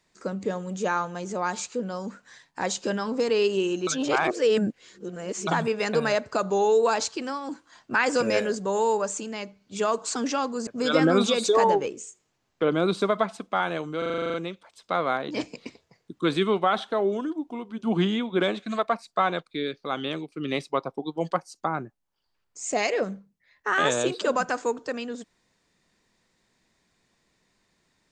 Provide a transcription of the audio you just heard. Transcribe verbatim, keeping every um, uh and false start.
campeão mundial, mas eu acho que eu não, acho que eu não verei ele de jeito nenhum, né? Se tá vivendo uma época boa, acho que não, mais ou é. menos boa, assim, né? Jogos são jogos, vivendo um dia de seu, cada vez. Pelo menos o seu vai participar, né? O meu nem participar vai. Né? Inclusive o Vasco é o único clube do Rio Grande que não vai participar, né? Porque Flamengo, Fluminense e Botafogo vão participar, né? Sério? Ah, é, sim, porque o Botafogo também nos